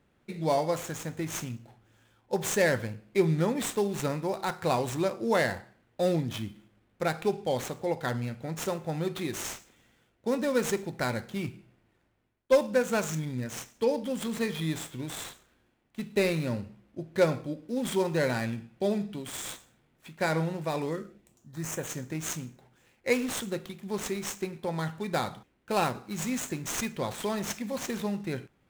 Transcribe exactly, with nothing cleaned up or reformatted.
igual a sessenta e cinco. Observem, eu não estou usando a cláusula where, onde, para que eu possa colocar minha condição, como eu disse. Quando eu executar aqui, todas as linhas, todos os registros que tenham o campo uso underline pontos, ficarão no valor de sessenta e cinco. É isso daqui que vocês têm que tomar cuidado. Claro, existem situações que vocês vão ter